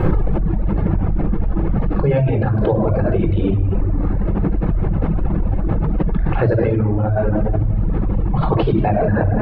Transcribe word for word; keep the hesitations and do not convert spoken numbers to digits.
ก็ยังเห็นทำตัวปกติดีใครจะไปรู้ว่าเขาคิดแบบนั้น